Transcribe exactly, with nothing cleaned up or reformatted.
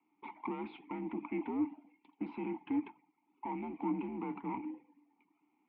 Crash Bandicoot is selected on a golden background.